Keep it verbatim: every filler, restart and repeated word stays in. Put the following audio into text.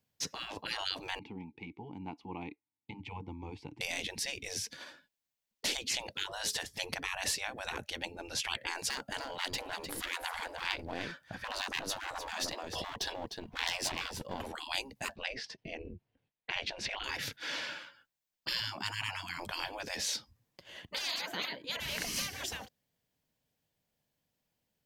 So I love mentoring people, and that's what I enjoyed the most at the agency, is teaching others to think about S E O without giving them the straight answer and letting them find their own way. I feel like that's one of the most important ways of growing, at least in agency life. Um, and I don't know where I'm going with this. No, you know, you can stand for yourself.